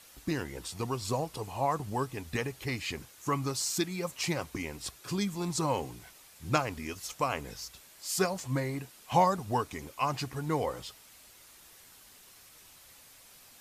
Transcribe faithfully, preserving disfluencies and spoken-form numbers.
Experience the result of hard work and dedication from the City of Champions, Cleveland's own, ninetieth's finest, self-made, hard-working entrepreneurs.